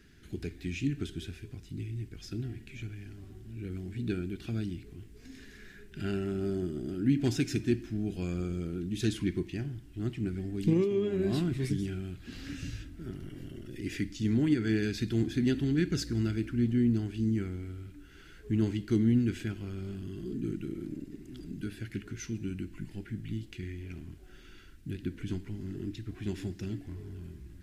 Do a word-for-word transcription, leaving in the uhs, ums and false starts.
contacté Gilles parce que ça fait partie des, des personnes avec qui j'avais, j'avais envie de, de travailler, quoi. Euh, lui il pensait que c'était pour euh, du sel sous les paupières, hein, tu me l'avais envoyé oh, à ce moment-là, ouais, et puis, euh, euh, effectivement il y avait, c'est, tom- c'est bien tombé parce qu'on avait tous les deux une envie euh, une envie commune de faire euh, de, de, de faire quelque chose de, de plus grand public et euh, d'être de plus en, un petit peu plus enfantin, quoi.